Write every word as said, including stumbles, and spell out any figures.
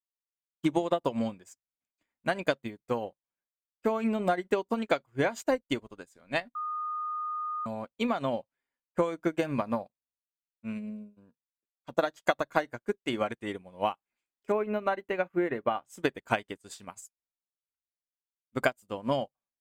希望だと思うんです。何かというと、教員のなり手をとにかく増やしたいっていうことですよね。今の教育現場のうーん働き方改革って言われているものは、教員のなり手が増えれば全て解決します。部活動の